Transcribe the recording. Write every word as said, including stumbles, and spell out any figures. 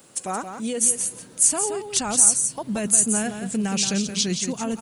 jest cały czas obecne w naszym życiu, ale